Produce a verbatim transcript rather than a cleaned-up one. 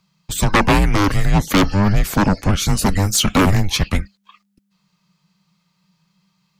so Dubai in early February for operations against Italian shipping.